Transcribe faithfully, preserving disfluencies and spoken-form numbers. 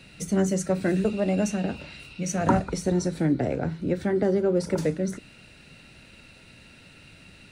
इस तरह से इसका फ्रंट लुक बनेगा सारा। ये सारा इस तरह से फ्रंट आएगा, ये फ्रंट आ जाएगा। वो इसके बैक